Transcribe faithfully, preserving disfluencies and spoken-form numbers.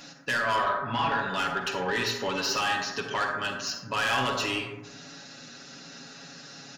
There are modern laboratories for the science departments biology,